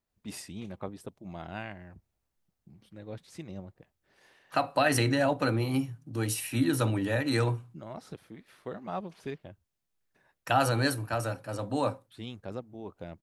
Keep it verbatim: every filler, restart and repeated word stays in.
Piscina, com a vista pro mar. Uns negócios de cinema, cara. Rapaz, é ideal pra mim, hein? Dois filhos, a mulher e eu. Nossa, fui formava pra você, cara. Casa mesmo? Casa, casa boa? Sim, casa boa, cara.